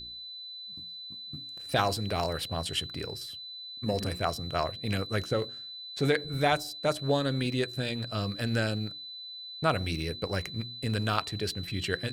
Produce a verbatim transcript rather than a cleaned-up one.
thousand dollar sponsorship deals, multi-thousand dollars, you know, like, so, so there, that's, that's one immediate thing. Um, and then not immediate, but like in the not too distant future, and